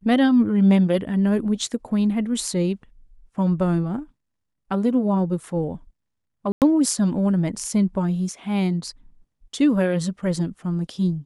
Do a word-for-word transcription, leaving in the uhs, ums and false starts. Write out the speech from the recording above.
Madame remembered a note which the Queen had received from Boehmer a little while before, along with some ornaments sent by his hands to her as a present from the King.